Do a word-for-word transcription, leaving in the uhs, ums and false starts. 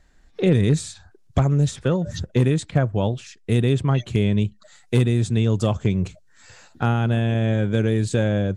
It is. Ban this filth. It is Kev Walsh. It is Mike Kearney. It is Neil Docking. And uh, there is uh,